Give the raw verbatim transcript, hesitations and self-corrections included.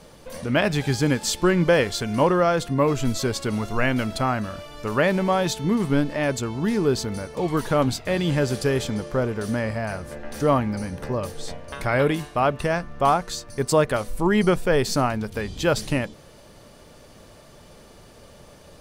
The magic is in its spring base and motorized motion system with random timer. The randomized movement adds a realism that overcomes any hesitation the predator may have, drawing them in close. Coyote, bobcat, fox, it's like a free buffet sign that they just can't